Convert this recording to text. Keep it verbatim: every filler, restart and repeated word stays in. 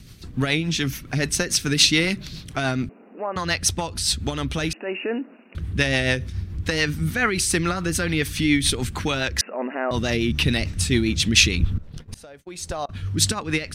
range of headsets for this year. Um, one on Xbox, one on PlayStation. They're they're very similar. There's only a few sort of quirks on how they connect to each machine. So if we start, we'll start with the Xbox.